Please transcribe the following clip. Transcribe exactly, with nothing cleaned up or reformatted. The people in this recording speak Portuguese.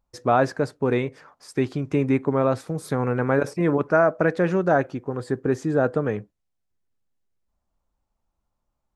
básicas, porém você tem que entender como elas funcionam, né? Mas assim, eu vou estar para te ajudar aqui quando você precisar também.